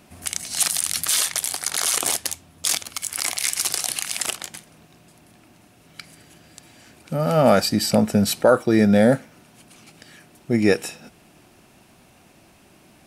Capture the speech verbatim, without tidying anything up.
Oh, I see something sparkly in there. We get